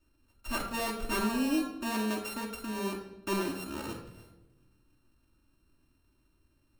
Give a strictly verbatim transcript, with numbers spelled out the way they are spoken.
calculate how many and make sure to